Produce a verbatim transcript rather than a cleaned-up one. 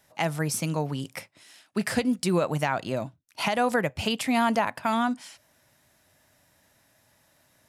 every single week. We couldn't do it without you. Head over to patreon dot com